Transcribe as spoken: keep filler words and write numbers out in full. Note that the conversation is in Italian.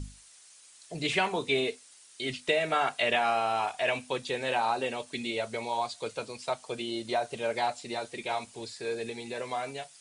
Diciamo che il tema era, era un po' generale, no? Quindi abbiamo ascoltato un sacco di, di altri ragazzi di altri campus dell'Emilia Romagna